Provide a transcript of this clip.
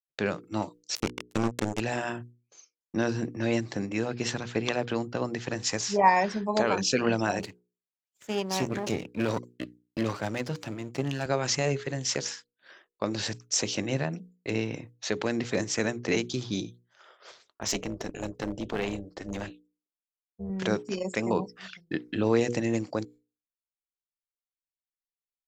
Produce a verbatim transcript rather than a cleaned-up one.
Pero no, sí, no entendí la, no, no había entendido a qué se refería la pregunta con diferenciarse. Ya, es un poco Claro, la célula confuso. madre. Sí, no, Sí, no es. porque los, los gametos también tienen la capacidad de diferenciarse. Cuando se, se generan, eh, se pueden diferenciar entre X y... Así que ent- lo entendí por ahí, entendí mal. mm, Pero Sí, es que no tengo, sé. lo voy a tener en cuenta.